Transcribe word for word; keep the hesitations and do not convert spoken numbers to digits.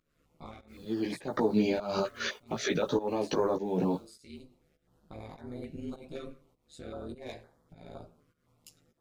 Ah, il capo mi ha affidato un altro lavoro.